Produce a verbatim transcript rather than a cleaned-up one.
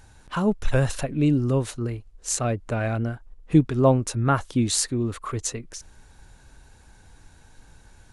"How perfectly lovely," sighed Diana, who belonged to Matthew's school of critics.